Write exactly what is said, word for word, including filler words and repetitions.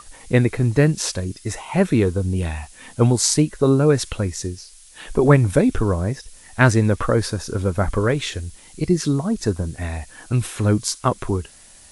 in the condensed state is heavier than the air and will seek the lowest places, but when vaporized, as in the process of evaporation, it is lighter than air and floats upward.